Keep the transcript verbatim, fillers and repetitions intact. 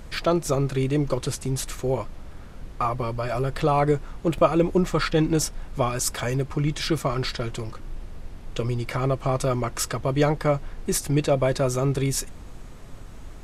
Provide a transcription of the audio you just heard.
stand Sandri dem Gottesdienst vor. Aber bei aller Klage und bei allem Unverständnis war es keine politische Veranstaltung. Dominikanerpater Max Capabianca ist Mitarbeiter Sandris